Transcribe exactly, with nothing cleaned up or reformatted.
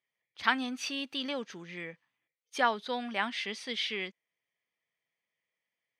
常年期第六主日，教宗良十四世